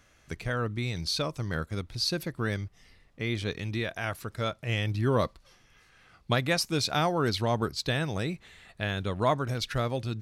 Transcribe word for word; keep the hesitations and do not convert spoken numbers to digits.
the Caribbean, South America, the Pacific Rim, Asia, India, Africa, and Europe. My guest this hour is Robert Stanley, and uh, Robert has traveled to